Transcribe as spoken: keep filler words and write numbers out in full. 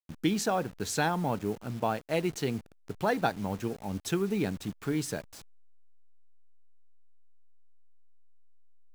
B-side of the sound module and by editing the playback module on two of the empty presets.